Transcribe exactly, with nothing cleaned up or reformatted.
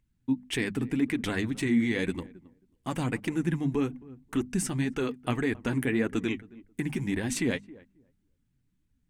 ക്ഷേത്രത്തിലേക്ക് ഡ്രൈവ് ചെയ്യുകയായിരുന്നു. അത് അടയ്ക്കുന്നതിന് മുമ്പ് കൃത്യസമയത്ത് അവിടെ എത്താൻ കഴിയാത്തതിൽ എനിക്ക് നിരാശയായി.